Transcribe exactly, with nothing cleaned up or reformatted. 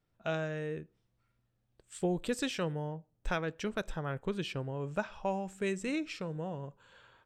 فوکس شما، توجه و تمرکز شما و حافظه شما